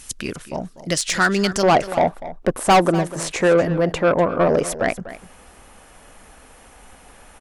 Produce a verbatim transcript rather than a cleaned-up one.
It's beautiful. It is charming and delightful, but seldom is this true in winter or early spring.